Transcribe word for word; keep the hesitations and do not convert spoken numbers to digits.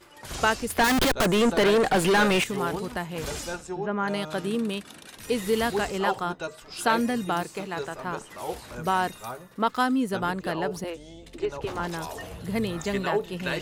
पाकिस्तान के कदीम तरीन अजला में शुमार होता है। ज़माने कदीम में इस ज़िला का इलाका सांदल बार कहलाता था। बार मकामी ज़बान का लफ्ज़ है जिसके माना घने जंगलात के हैं।